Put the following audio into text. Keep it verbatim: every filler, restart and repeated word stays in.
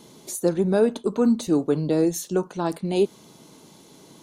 The remote Ubuntu windows look like native